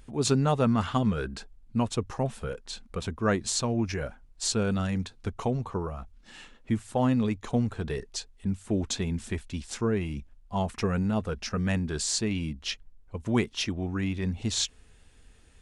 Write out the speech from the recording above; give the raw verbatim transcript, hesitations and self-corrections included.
was another Muhammad, not a prophet, but a great soldier, surnamed the Conqueror, who finally conquered it in fourteen fifty-three after another tremendous siege, of which you will read in history.